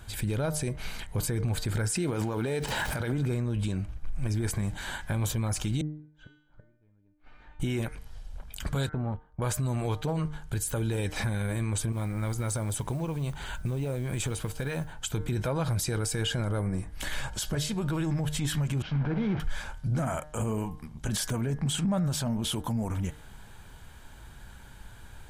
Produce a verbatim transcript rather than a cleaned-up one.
Федерации, вот Совет муфтиев России возглавляет Равиль Гайнуддин, известный мусульманский деятель. И поэтому в основном вот он представляет мусульман на, на самом высоком уровне, но я еще раз повторяю, что перед Аллахом все совершенно равны. Спасибо, говорил муфти Исмагил Шангареев. Да, представляет мусульман на самом высоком уровне.